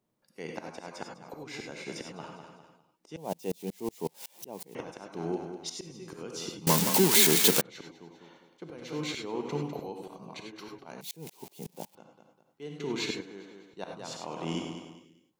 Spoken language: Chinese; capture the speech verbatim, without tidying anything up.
给大家讲故事的时间了。今晚建勋叔叔要给大家读《性格启蒙故事》这本书。这本书是由中国纺织出版社出品的，编著是杨小黎。